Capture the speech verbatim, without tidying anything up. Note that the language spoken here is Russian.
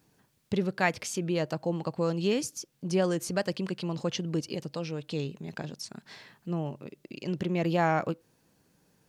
привыкать к себе такому, какой он есть, делает себя таким, каким он хочет быть, и это тоже окей, мне кажется. Ну, например, я